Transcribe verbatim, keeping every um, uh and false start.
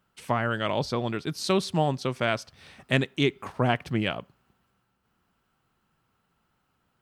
firing on all cylinders. It's so small and so fast, and it cracked me up.